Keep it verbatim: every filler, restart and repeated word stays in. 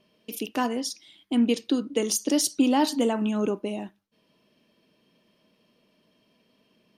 ratificades en virtut dels tres pilars de la Unió Europea.